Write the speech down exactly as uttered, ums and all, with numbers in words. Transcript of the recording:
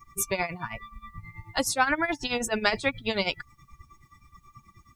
Fahrenheit. Astronomers use a metric unit